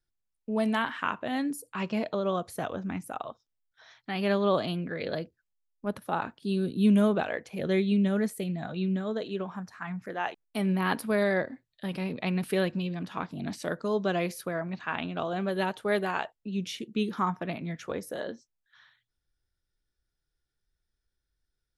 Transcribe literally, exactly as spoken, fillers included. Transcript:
when that happens, I get a little upset with myself and I get a little angry. Like, what the fuck? You, you know better, Taylor. You know to say no. You know that you don't have time for that. And that's where, like, I, I feel like maybe I'm talking in a circle, but I swear I'm tying it all in. But that's where that you should be confident in your choices.